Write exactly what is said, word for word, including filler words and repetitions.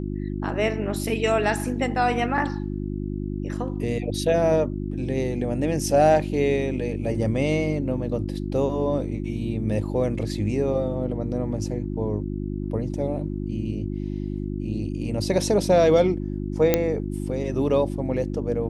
A ver, no sé yo, ¿la has intentado llamar, hijo? Eh, o sea, le, le mandé mensaje, le- la llamé, no me contestó y me dejó en recibido, le mandé unos mensajes por, por Instagram y, y, y no sé qué hacer, o sea, igual fue, fue duro, fue molesto, pero